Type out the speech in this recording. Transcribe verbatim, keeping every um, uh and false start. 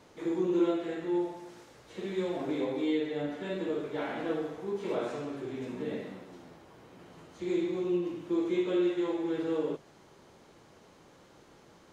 그분들한테도 체류형 우리 여기에 대한 트렌드가 그게 아니라고 그렇게 말씀을 드리는데 지금 이분 그 기획관리지역에서